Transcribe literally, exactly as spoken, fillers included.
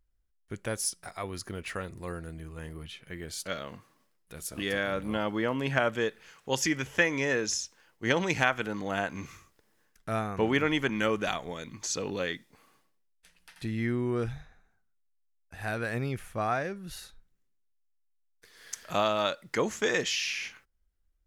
But that's, I was going to try and learn a new language, I guess. Oh. That's yeah, no, we only have it. Well, see, the thing is, we only have it in Latin. Um, but we don't even know that one. So, like. Do you have any fives? Uh, Go Fish.